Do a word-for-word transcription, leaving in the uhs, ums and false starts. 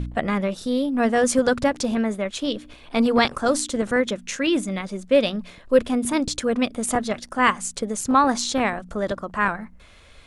But neither he nor those who looked up to him as their chief, and who went close to the verge of treason at his bidding, would consent to admit the subject class to the smallest share of political power.